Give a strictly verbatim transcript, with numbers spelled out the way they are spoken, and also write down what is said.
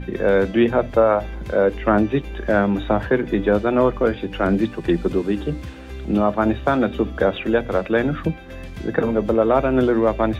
دوی حتی ترانزیت مسافر اجازه نه ورکول چې ترانزیت وکړي په دوبۍ کې. نو افغانستان نه څوک استرالیا ته راتلای نشو ځکه موږ بل لار نه لرو. افغانستان